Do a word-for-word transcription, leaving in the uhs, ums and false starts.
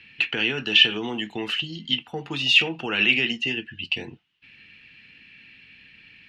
Période d'achèvement du conflit, il prend position pour la légalité républicaine.